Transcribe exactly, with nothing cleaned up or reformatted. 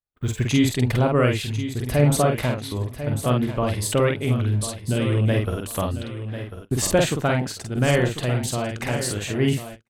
It was produced in collaboration with Tameside Council and funded by Historic England's Know Your Neighbourhood Fund. With special thanks to the Mayor of Tameside, Councillor Sharif,